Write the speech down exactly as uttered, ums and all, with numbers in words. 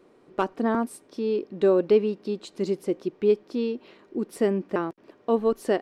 patnáct do devíti čtyřiceti pěti u centra. Ovoce